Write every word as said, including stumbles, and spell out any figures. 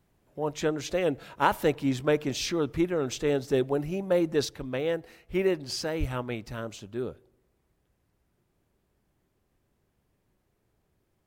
I want you to understand, I think he's making sure that Peter understands that when he made this command, he didn't say how many times to do it.